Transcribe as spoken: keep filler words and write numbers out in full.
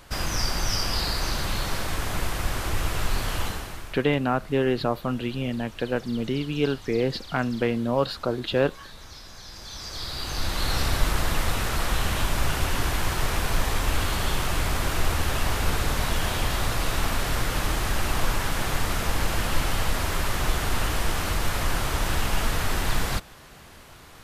Today, North Lear is often reenacted at medieval fairs and by Norse culture.